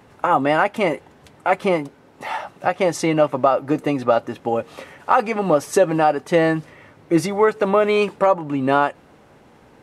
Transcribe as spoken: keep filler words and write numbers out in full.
oh man, I can't, I can't, I can't say enough about good things about this boy. I'll give him a seven out of ten. Is he worth the money? Probably not.